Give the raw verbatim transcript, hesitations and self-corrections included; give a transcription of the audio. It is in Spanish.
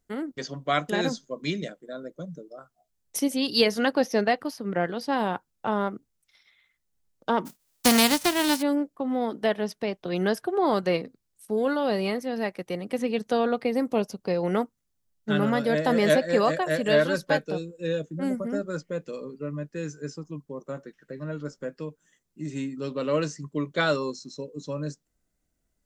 Mm, que son parte de claro. su familia, a final de cuentas, ¿va? Sí, sí, y es una cuestión de acostumbrarlos a, a, a tener esa relación como de respeto y no es como de full obediencia, o sea, que tienen que seguir todo lo que dicen, puesto que uno, Ah, uno no, no, mayor eh, también se eh, eh, eh, equivoca, eh, si no es es respeto, respeto. eh, al final de cuentas Ujú, es respeto, realmente es, eso es lo importante, que tengan el respeto y si los valores inculcados son, son